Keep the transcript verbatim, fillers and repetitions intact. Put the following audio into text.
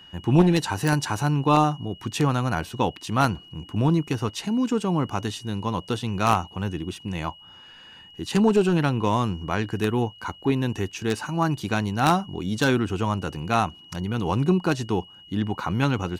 부모님의 자세한 자산과 뭐 부채 현황은 알 수가 없지만 부모님께서 채무 조정을 받으시는 건 어떠신가 권해드리고 싶네요. 채무 조정이란 건 말 그대로 갖고 있는 대출의 상환 기간이나 뭐 이자율을 조정한다든가 아니면 원금까지도 일부 감면을 받을